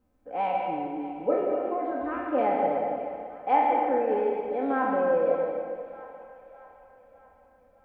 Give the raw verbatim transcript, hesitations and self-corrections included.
Asking, where do you record your podcast at? At the crib, in my bed.